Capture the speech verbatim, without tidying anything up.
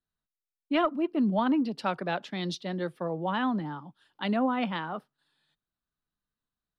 Yeah, we've been wanting to talk about transgender for a while now. I know I have.